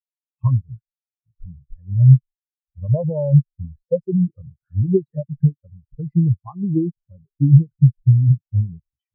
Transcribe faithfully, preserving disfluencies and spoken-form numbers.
hunger from antagonism, but above all, the necessity of the carnivorous appetite of replacing the body waste by the agent containing animal tissue.